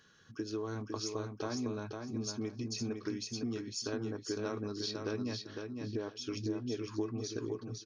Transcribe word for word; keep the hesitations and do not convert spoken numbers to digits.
Призываем посла Танина незамедлительно провести неофициальное пленарное заседание для обсуждения реформы Совета.